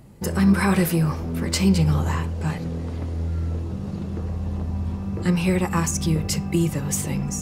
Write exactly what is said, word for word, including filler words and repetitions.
I'm proud of you for changing all that, but I'm here to ask you to be those things.